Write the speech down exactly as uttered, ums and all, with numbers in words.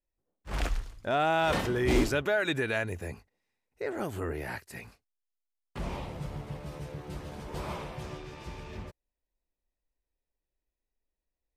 Ah, please, I barely did anything. You're overreacting.